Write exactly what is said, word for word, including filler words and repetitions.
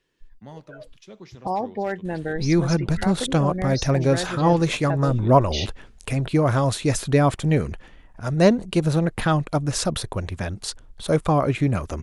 All board members You had better start by telling us how this young man Ronald came to your house yesterday afternoon, and then give us an account of the subsequent events, so far as you know them.